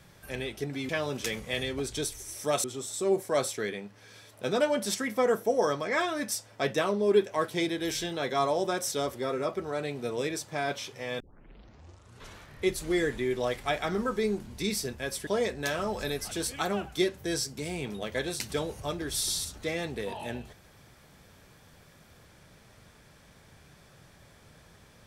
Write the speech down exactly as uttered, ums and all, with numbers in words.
and it can be challenging, and it was just frust- it was just so frustrating. And then I went to Street Fighter four. I'm like, ah, it's... I downloaded Arcade Edition, I got all that stuff, got it up and running, the latest patch, and... It's weird, dude. Like, I, I remember being decent at Street Play it now, and it's just, I don't get this game. Like, I just don't understand it, and...